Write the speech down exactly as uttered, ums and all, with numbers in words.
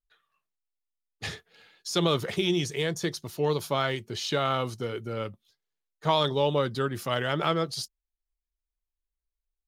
some of Haney's antics before the fight, the shove, the the calling Loma a dirty fighter. I'm I'm not just